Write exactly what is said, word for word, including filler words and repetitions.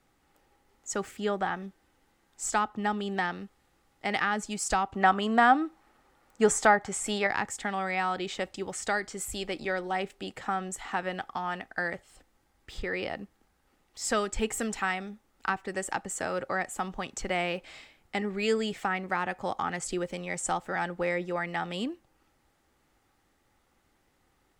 So feel them. Stop numbing them. And as you stop numbing them, you'll start to see your external reality shift. You will start to see that your life becomes heaven on earth, period. So take some time after this episode or at some point today and really find radical honesty within yourself around where you are numbing